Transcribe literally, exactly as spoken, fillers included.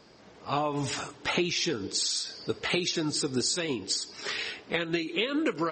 of patience, the patience of the saints. And the end of